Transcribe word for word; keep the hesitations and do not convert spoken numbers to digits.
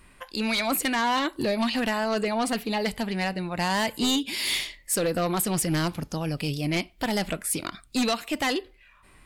y muy emocionada. Lo hemos logrado, llegamos al final de esta primera temporada y sobre todo más emocionada por todo lo que viene para la próxima. ¿Y vos qué tal?